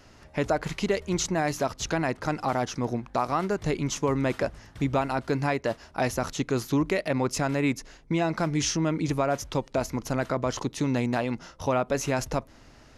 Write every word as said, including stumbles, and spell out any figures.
Հետաքրքիր է ինչն է այս աղջկան այդքան առաջ մղում, տաղանդը թե ինչ-որ մեկը, մի բան ակնհայտ է, այս աղջիկը զուրկ է էմոցիաներից, մի անգամ հիշում եմ իր վարած թոփ տասը մրցանակաբաշխությունն էի նայում, խորապես հիասթափ